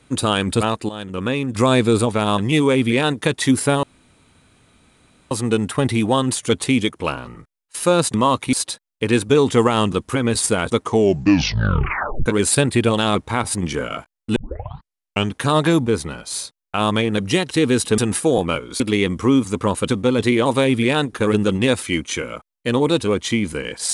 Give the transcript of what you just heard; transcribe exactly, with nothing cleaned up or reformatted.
Time to outline the main drivers of our new Avianca two thousand twenty-one strategic plan. First, Mark-East. It is built around the premise that the core business is centered on our passenger and cargo business. Our main objective is to and foremostly improve the profitability of Avianca in the near future. In order to achieve this,